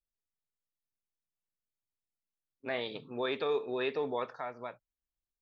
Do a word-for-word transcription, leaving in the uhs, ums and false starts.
नहीं, वही तो वही तो बहुत खास बात।